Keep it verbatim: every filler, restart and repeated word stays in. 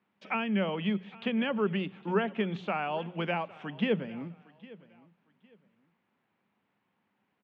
I know you can never be reconciled without forgiving.